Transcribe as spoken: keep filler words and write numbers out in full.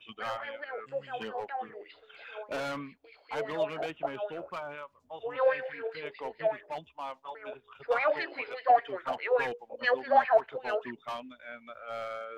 zodra je uh, op de um, Hij wil er een beetje mee stoppen. Hij was nog steeds in de verkoop, niet het pand, maar wel met het gedachte om het te gaan verkopen. Om het naar Portugal toe gaan. En, uh,